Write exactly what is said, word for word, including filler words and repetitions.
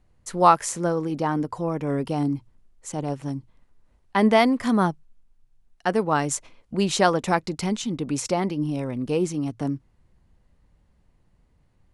"Let's walk slowly down the corridor again," said Evelyn, "and then come up. Otherwise, we shall attract attention to be standing here and gazing at them."